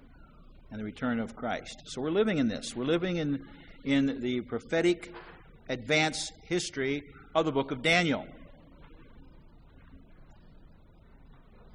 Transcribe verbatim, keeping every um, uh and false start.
and the return of Christ. So we're living in this. We're living in, in the prophetic advance history of the book of Daniel.